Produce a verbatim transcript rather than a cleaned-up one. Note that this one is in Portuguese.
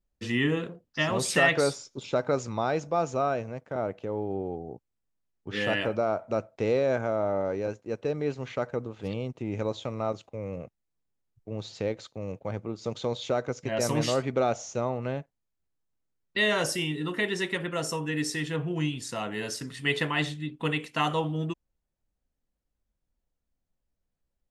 É São o os sexo. chakras, os chakras mais basais, né, cara? Que é o, o chakra É, da, da terra e, a- e até mesmo o chakra do ventre, relacionados com, com o sexo, com, com a reprodução, que são os chakras que é, têm a são menor os, vibração, né? é assim, não quer dizer que a vibração dele seja ruim, sabe? É simplesmente é mais de- conectado ao mundo